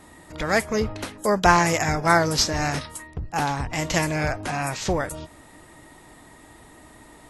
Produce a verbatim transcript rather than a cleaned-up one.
directly or buy a wireless uh, uh, antenna uh, for it.